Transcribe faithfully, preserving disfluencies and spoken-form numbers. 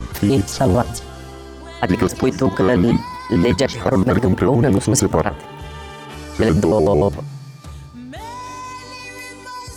licențați. Adică spui tu că legea și harul merg împreună, nu sunt separate. Cele două